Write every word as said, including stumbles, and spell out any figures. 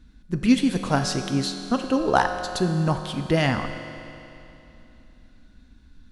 The beauty of a classic is not at all apt to knock you down.